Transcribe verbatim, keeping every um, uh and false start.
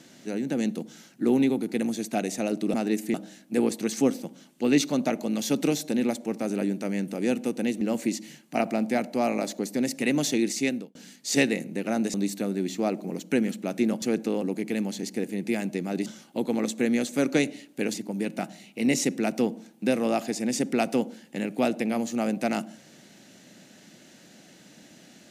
del Ayuntamiento, lo único que queremos estar es a la altura de Madrid de vuestro esfuerzo. Podéis contar con nosotros, tenéis las puertas del Ayuntamiento abierto, tenéis mi office para plantear todas las cuestiones. Queremos seguir siendo sede de grandes industria audiovisual como los premios Platino. Sobre todo lo que queremos es que definitivamente Madrid, o como los premios Fairplay, pero se convierta en ese plató de rodajes, en ese plató en el cual tengamos una ventana